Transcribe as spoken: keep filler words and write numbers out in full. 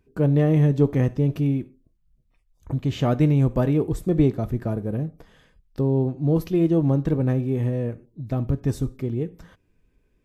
कन्याएं हैं जो कहती हैं कि उनकी शादी नहीं हो पा रही है, उसमें भी ये काफ़ी कारगर है। तो मोस्टली ये जो मंत्र बनाई गई है दाम्पत्य सुख के लिए,